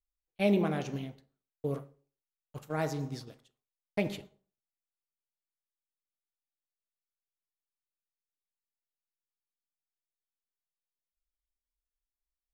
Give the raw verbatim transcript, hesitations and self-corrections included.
any management for authorizing this lecture. Thank you.